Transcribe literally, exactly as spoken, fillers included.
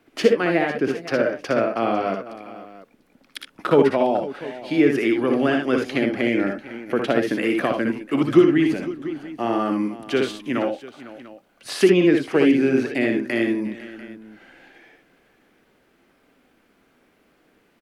tip my hat to, to, to uh, Coach Hall. He is a relentless campaigner for Tyson Acuff, and with good reason. Um, just, you know, singing his praises and and